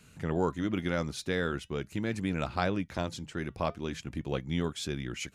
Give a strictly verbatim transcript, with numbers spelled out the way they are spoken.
going to work. You'll be able to get down the stairs, but can you imagine being in a highly concentrated population of people like New York City or Chicago